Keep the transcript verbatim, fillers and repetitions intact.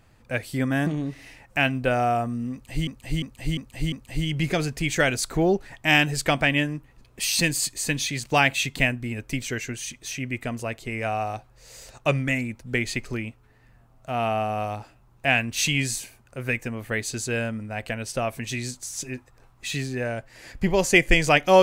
a human. Mm-hmm. And um, he, he he he he becomes a teacher at a school, and his companion, since since she's black, she can't be a teacher, so she she becomes like a uh, a maid basically, uh, and she's a victim of racism and that kind of stuff, and she's she's uh, people say things like, oh,